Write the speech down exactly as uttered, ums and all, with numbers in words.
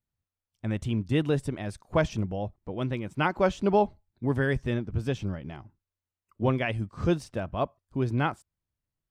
And the team did list him as questionable, but one thing that's not questionable, we're very thin at the position right now. One guy who could step up, who is not